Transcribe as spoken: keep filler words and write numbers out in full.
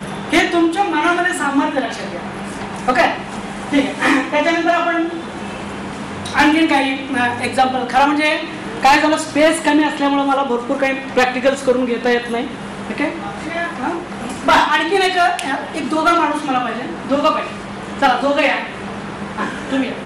हे तुमच्या मनामध्ये सामर्थ्य लक्षात घ्या. ओके, ठीक आहे. त्याच्यानंतर आपण आणखीन काही एक्झाम्पल. खरं म्हणजे काय झालं, स्पेस कमी असल्यामुळे मला भरपूर काही प्रॅक्टिकल्स करून घेता येत नाही. ओके, बा आणखीन एक एक दोघा माणूस मला पाहिजे, दोघं पाहिजे. चला दोघं या, तुम्ही या.